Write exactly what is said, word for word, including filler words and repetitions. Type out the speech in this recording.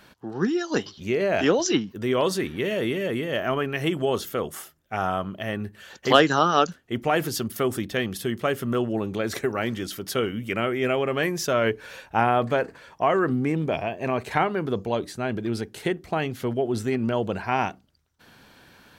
Really? Yeah. The Aussie? The Aussie, yeah, yeah, yeah. I mean, he was filth. Um, and he played hard. He played for some filthy teams too. He played for Millwall and Glasgow Rangers for two. You know, you know what I mean. So, uh, but I remember, and I can't remember the bloke's name, but there was a kid playing for what was then Melbourne Heart.